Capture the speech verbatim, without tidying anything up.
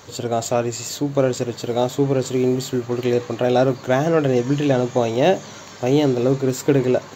வச்சிருக்கான். Sorry super அடிச்சர் வச்சிருக்கான். Super அடிச்சருக்கு invisible போட்டு கிளியர் பண்ணுறான். எல்லாரும் கிரானோட எபிலிட்டியில் அனுப்புவாங்க. பையன் அந்தளவுக்கு ரிஸ்க் எடுக்கல.